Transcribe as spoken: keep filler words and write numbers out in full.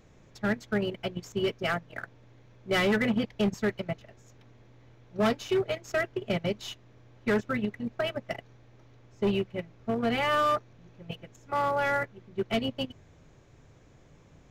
turn screen, and you see it down here. Now you're going to hit Insert Images. Once you insert the image, here's where you can play with it. So you can pull it out, you can make it smaller, you can do anything.